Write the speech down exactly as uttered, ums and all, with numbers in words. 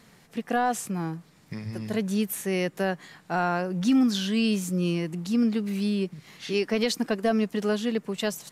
Прекрасно. Mm-hmm. Это традиции, это э, гимн жизни, гимн любви. И, конечно, когда мне предложили поучаствовать